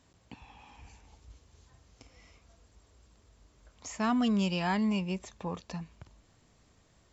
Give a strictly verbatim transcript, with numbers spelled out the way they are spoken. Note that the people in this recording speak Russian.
самый нереальный вид спорта